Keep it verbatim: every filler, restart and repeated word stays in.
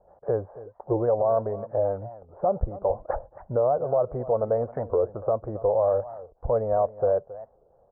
is really alarming, and some people, not a lot of people in the mainstream press, but some people are pointing out that